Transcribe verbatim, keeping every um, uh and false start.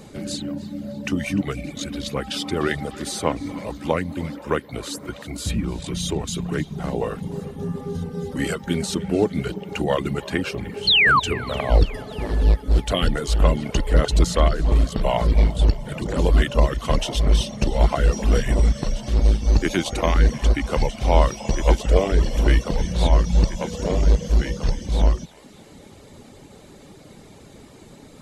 To humans, it is like staring at the sun, a blinding brightness that conceals a source of great power. We have been subordinate to our limitations until now. The time has come to cast aside these bonds and to elevate our consciousness to a higher plane. It is time to become a part. It is time to become a part. It is time to become a part.